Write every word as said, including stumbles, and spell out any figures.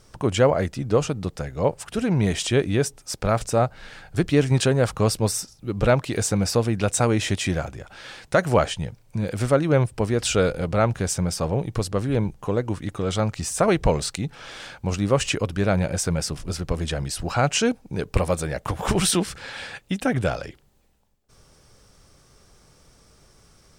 Dział I T doszedł do tego, w którym mieście jest sprawca wypierniczenia w kosmos bramki es em esowej dla całej sieci radia. Tak właśnie, wywaliłem w powietrze bramkę es em esową i pozbawiłem kolegów i koleżanki z całej Polski możliwości odbierania es em esów z wypowiedziami słuchaczy, prowadzenia konkursów i tak dalej.